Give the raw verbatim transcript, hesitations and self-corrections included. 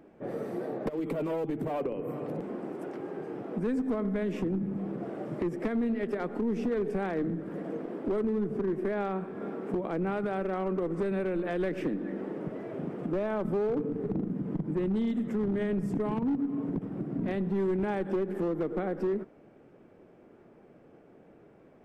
that we can all be proud of. This convention is coming at a crucial time when we prepare for another round of general election. Therefore, the need to remain strong and united for the party